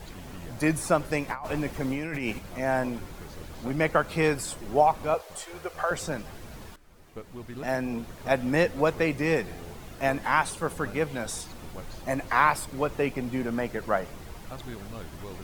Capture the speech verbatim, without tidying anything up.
did something out in the community, and we make our kids walk up to the person and admit what they did and ask for forgiveness and ask what they can do to make it right. As we all know, the world